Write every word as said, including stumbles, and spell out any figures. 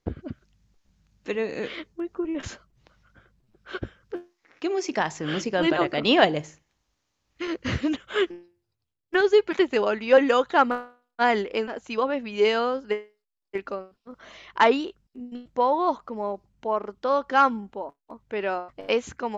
Pero, eh, Muy curioso. ¿qué música hacen? ¿Música Re para loco. caníbales? No sé, pero se volvió loca ma- mal. En- si vos ves videos de- del con, ¿no? Hay pogos como por todo campo, pero es como